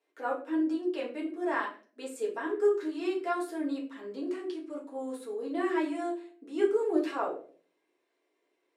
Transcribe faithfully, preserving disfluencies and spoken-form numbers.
Crowdfunding केम्पेइनफोरा बेसेबां गोख्रैयै गावसोरनि फान्डिं थांखिफोरखौ सौहैनो हायो बेयो गोमोथाव।